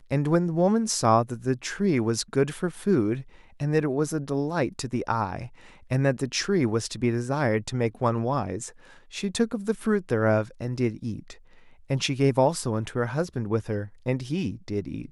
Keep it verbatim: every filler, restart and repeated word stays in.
And when the woman saw that the tree was good for food, and that it was a delight to the eye, and that the tree was to be desired to make one wise, she took of the fruit thereof, and did eat. And she gave also unto her husband with her, and he did eat.